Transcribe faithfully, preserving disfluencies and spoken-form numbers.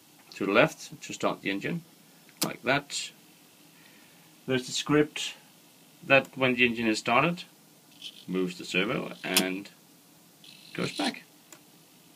to the left to start the engine, like that. There's the script that when the engine is started, moves the servo and goes back.